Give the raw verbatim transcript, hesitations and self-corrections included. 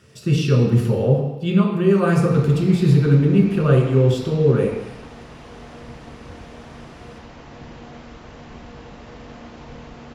this show before? Do you not realise that the producers are going to manipulate your story?